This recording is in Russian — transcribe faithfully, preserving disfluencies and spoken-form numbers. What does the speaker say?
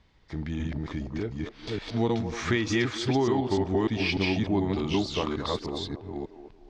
Вот в фейсе в слой около двухтысячного года был как раз